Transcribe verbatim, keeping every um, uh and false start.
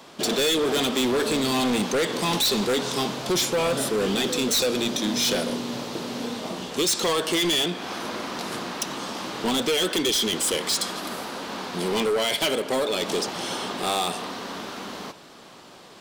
Today we're going to be working on the brake pumps and brake pump pushrod for a nineteen seventy-two Shadow. This car came in, wanted the air conditioning fixed. You wonder why I have it apart like this. Uh,